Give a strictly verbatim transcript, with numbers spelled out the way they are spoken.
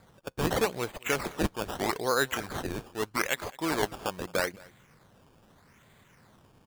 A patient with stress frequency or urgency would be excluded from a diagnosis.